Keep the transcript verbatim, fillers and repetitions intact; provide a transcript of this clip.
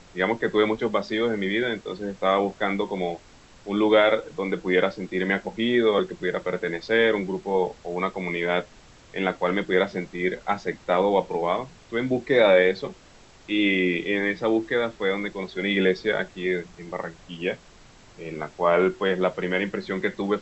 digamos que tuve muchos vacíos en mi vida, entonces estaba buscando como un lugar donde pudiera sentirme acogido, al que pudiera pertenecer, un grupo o una comunidad en la cual me pudiera sentir aceptado o aprobado. Estuve en búsqueda de eso y en esa búsqueda fue donde conocí una iglesia aquí en Barranquilla, en la cual pues la primera impresión que tuve